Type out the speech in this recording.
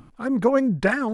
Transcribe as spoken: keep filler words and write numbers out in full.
I'm going down.